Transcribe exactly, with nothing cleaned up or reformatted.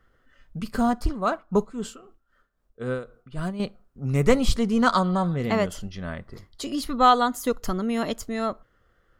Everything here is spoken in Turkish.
Bir katil var, bakıyorsun e, yani neden işlediğine anlam veremiyorsun evet. cinayeti. Çünkü hiçbir bağlantısı yok, tanımıyor, etmiyor.